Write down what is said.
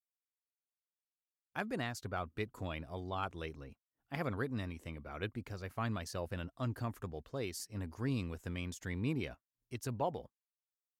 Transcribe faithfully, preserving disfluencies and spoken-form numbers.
I've been asked about Bitcoin a lot lately. I haven't written anything about it because I find myself in an uncomfortable place in agreeing with the mainstream media. It's a bubble.